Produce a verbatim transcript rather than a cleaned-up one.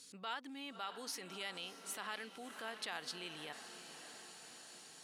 بعد میں بابو سندھیا نے سہارنپور کا چارج لے لیا۔